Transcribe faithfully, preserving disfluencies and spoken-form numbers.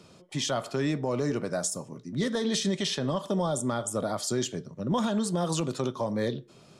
پیشرفت‌های بالایی رو به دست آوردیم. یه دلیلش اینه که شناخت ما از مغز داره افزایش پیدا می‌کنه. ما هنوز مغز رو به طور کامل